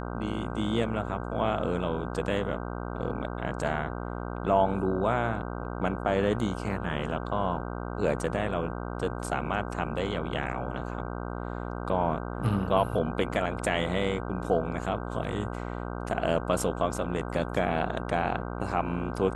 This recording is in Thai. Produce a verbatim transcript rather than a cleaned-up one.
ดีดีเยี่ยมแล้วครับเพราะว่าเออเราจะได้แบบเออมันอาจจะลองดูว่ามันไปได้ดีแค่ไหนแล้วก็เผื่อจะได้เราจะสามารถทำได้ยาวๆนะครับก็อืมก็ผมเป็นกำลังใจให้คุณพงษ์นะครับขอให้เอ่อประสบความสำเร็จกับการการทำธุร